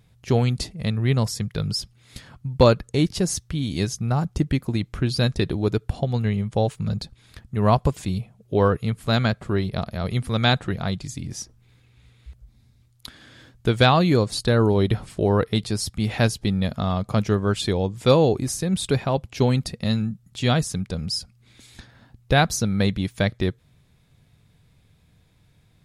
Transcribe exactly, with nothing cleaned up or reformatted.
joint and renal symptoms. But H S P is not typically presented with a pulmonary involvement, neuropathy, or inflammatory uh, inflammatory eye disease. The value of steroid for H S P has been uh, controversial, though it seems to help joint and G I symptoms. Dapsone may be effective